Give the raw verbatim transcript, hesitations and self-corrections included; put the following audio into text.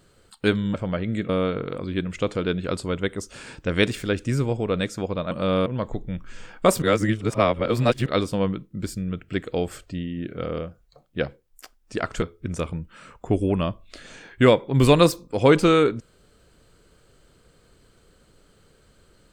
Ähm, einfach mal hingehen, äh, also hier in einem Stadtteil, der nicht allzu weit weg ist. Da werde ich vielleicht diese Woche oder nächste Woche dann äh, mal gucken, was mir also gibt. Das war also natürlich alles nochmal mit, ein bisschen mit Blick auf die, äh, ja, die Akte in Sachen Corona. Ja, und besonders heute